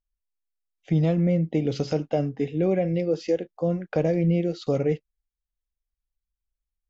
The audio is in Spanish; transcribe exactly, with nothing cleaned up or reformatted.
Finalmente los asaltantes logran negociar con Carabineros su arresto.